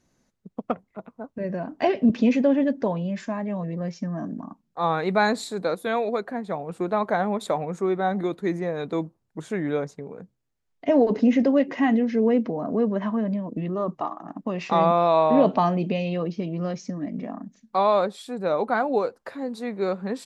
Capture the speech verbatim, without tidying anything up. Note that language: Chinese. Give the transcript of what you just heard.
对的。哎，你平时都是在抖音刷这种娱乐新闻吗？啊、一般是的。虽然我会看小红书，但我感觉我小红书一般给我推荐的都不是娱乐新闻。哎，我平时都会看，就是微博，微博它会有那种娱乐榜啊，或者是热哦榜里边也有一些娱乐新闻这样子。哦，是的，我感觉我看这个很少。